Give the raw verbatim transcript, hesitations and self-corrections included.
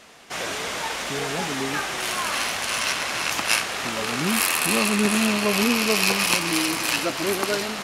Lovely. Lovely, lovely, lovely, lovely, lovely.